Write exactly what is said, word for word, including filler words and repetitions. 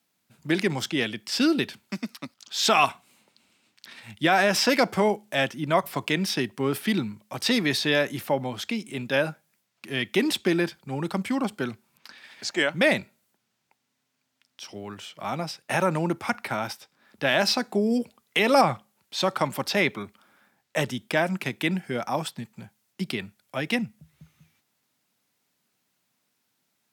hvilket måske er lidt tidligt. Så jeg er sikker på, at I nok får genset både film og tv-serier. I får måske endda øh, genspillet nogle computerspil. Det sker. Men, Troels og Anders, er der nogle podcast, der er så gode eller så komfortabel, at I gerne kan genhøre afsnittene igen og igen?